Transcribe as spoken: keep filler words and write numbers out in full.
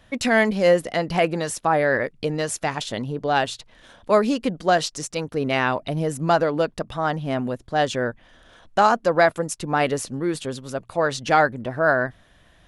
returned his antagonist's fire in this fashion, he blushed, for he could blush distinctly now, and his mother looked upon him with pleasure. Thought the reference to Midas and roosters was of course jargon to her.